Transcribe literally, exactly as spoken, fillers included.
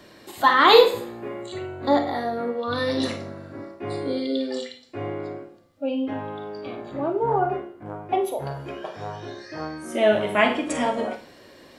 Five? Uh-oh. One, two, three, and one more. And four. So if I could tell the